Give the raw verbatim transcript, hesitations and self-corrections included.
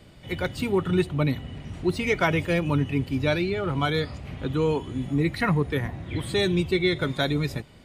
एक अच्छी voter list बने, उसी के कार्य की मॉनिटरिंग की जा रही है और हमारे जो निरीक्षण होते हैं उससे नीचे के कर्मचारियों में से